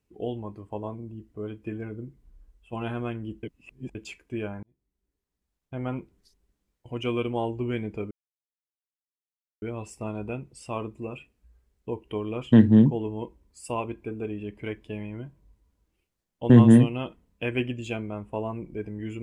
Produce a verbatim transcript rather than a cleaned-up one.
olmadı falan deyip böyle delirdim. Sonra hemen gittim. İşte çıktı yani. Hemen hocalarım aldı beni tabii hastaneden. Sardılar. Doktorlar Hı hı. kolumu sabitlediler iyice kürek kemiğimi. Hı Ondan hı. sonra eve gideceğim ben falan dedim. Yüzüm